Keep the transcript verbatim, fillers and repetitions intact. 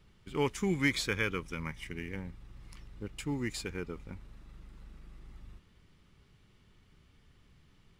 Oh, two weeks ahead of them actually, yeah. They're two weeks ahead of them.